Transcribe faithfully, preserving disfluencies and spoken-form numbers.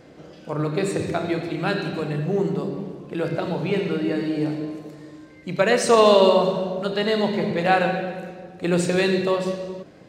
por lo que es el cambio climático en el mundo, que lo estamos viendo día a día. Y para eso no tenemos que esperar que los eventos